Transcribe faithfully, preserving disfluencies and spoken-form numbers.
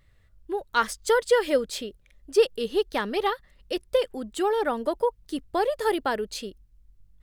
ମୁଁ ଆଶ୍ଚର୍ଯ୍ୟ ହେଉଛି ଯେ ଏହି କ୍ୟାମେରା ଏତେ ଉଜ୍ଜ୍ୱଳ ରଙ୍ଗକୁ କିପରି ଧରିପାରୁଛି!